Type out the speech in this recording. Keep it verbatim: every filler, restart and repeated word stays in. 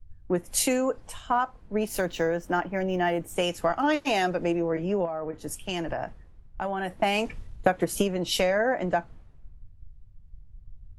with two top researchers, not here in the United States where I am, but maybe where you are, which is Canada. I want to thank Doctor Stephen Scherer and Doctor